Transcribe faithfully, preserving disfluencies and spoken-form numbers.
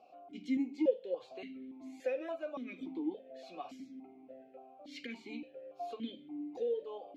一日を通してさまざまなことをします。しかしその行動